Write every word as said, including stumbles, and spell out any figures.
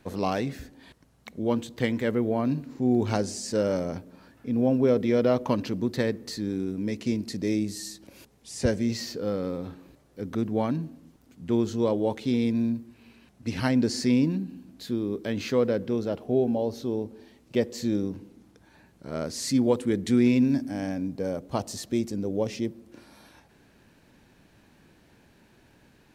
of life. We want to thank everyone who has, uh, in one way or the other, contributed to making today's service uh, a good one. Those who are working behind the scene to ensure that those at home also get to uh, see what we're doing and uh, participate in the worship.